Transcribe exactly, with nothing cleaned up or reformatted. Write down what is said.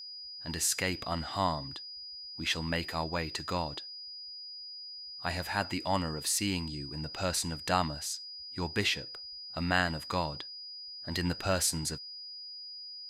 and escape unharmed, we shall make our way to God. I have had the honor of seeing you in the person of Damas, your bishop, a man of God, and in the persons of